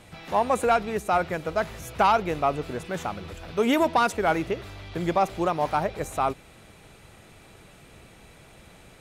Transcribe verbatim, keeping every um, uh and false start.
मोहम्मद सिराज भी इस साल के अंत तक स्टार गेंदबाजों की लिस्ट में शामिल हो जाए। तो ये वो पांच खिलाड़ी थे जिनके पास पूरा मौका है इस साल